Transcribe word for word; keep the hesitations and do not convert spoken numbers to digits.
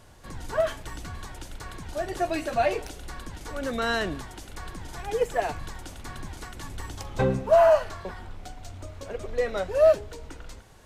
Ha? Pwede sabay-sabay? Oo naman. Ayos ah. Ah! Ano problema? Ah!